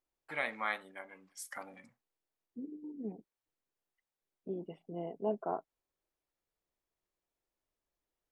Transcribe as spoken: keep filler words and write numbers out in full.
くらい前になるんですかね。うん、いいですね。なんか、